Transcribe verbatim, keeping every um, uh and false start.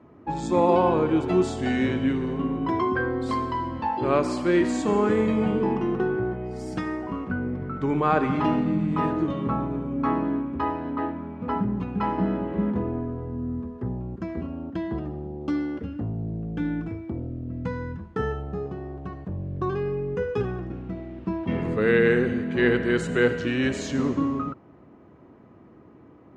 Os olhos dos filhos, das feições do marido. Vê que desperdício